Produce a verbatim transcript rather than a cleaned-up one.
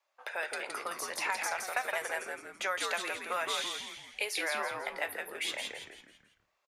Output includes attacks on feminism, George W. Bush, Israel, and evolution.